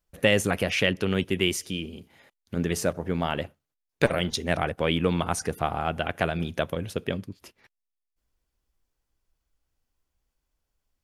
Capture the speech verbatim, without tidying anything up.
Tesla che ha scelto noi tedeschi non deve essere proprio male. Però in generale poi Elon Musk fa da calamita, poi lo sappiamo tutti.